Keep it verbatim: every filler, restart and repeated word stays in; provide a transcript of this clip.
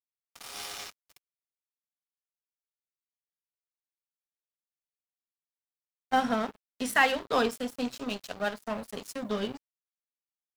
Aham. E saiu dois recentemente. Agora só não sei se o dois